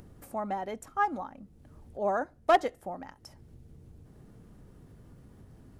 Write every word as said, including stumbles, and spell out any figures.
formatted timeline, or budget format.